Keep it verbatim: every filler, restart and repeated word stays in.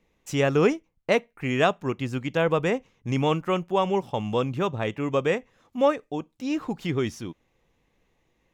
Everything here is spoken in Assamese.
ক্ৰ'ৱেছিয়ালৈ এক ক্ৰীড়া প্ৰতিযোগিতাৰ বাবে নিমন্ত্ৰণ পোৱা মোৰ সম্বন্ধীয় ভাইটোৰ বাবে মই অতি সুখী হৈছোঁ